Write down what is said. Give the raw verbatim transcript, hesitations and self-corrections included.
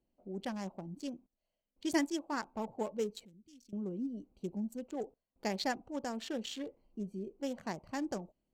无障碍环境。这项计划包括为全地形轮椅提供资助，改善步道设施，以及为海滩等